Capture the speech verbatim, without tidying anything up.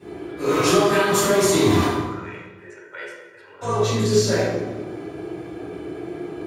Drop and tracing. I'll choose the same.